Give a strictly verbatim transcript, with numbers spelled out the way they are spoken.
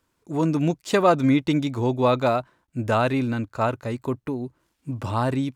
ಒಂದ್ ಮುಖ್ಯವಾದ್ ಮೀಟಿಂಗಿಗ್ ಹೋಗ್ವಾಗ ದಾರಿಲ್ ನನ್ ಕಾರ್ ಕೈಕೊಟ್ಟು ಭಾರೀ